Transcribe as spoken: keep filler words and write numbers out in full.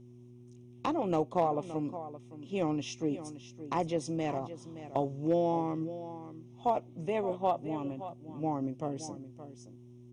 I don't know Carla from here on the streets. I just met her, a warm, heart, very heartwarming, warming person.